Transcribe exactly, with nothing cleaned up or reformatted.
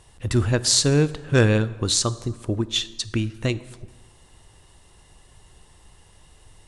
and to have served her was something for which to be thankful.